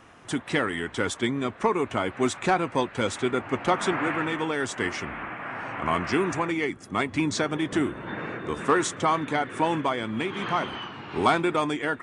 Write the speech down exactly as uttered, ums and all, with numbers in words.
To carrier testing, a prototype was catapult tested at Patuxent River Naval Air Station. And on June twenty-eighth, nineteen seventy-two, the first Tomcat flown by a Navy pilot landed on the aircraft.